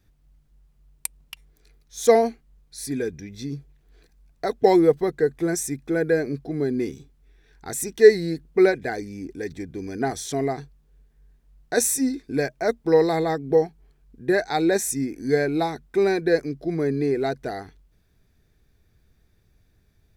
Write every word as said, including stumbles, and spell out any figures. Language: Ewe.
Sɔ si le du dzi. Ekpɔ ʋe ƒe keklẽ si klẽ ɖe ŋkume nɛ. Asikeyi kple ɖaɣi le dzodome na sɔ la. Esi le ekplɔla la gbɔ ɖe ale si ʋe la klẽ ɖe ŋkume nɛ la ta.